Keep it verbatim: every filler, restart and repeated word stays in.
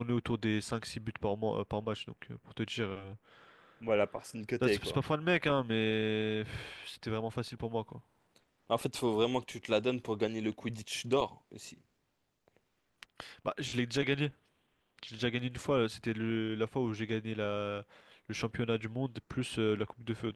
on est autour des cinq six buts par mois, euh, par match, donc euh, pour te dire. euh, Voilà, personne que là, t'es, C'est c'est quoi. pas fan mec, hein, mais pff, c'était vraiment facile pour moi, quoi. En fait, il faut vraiment que tu te la donnes pour gagner le Quidditch d'or aussi. Bah, je l'ai déjà gagné. Je l'ai déjà gagné une fois, c'était le... la fois où j'ai gagné la... le championnat du monde plus euh, la Coupe de Feu.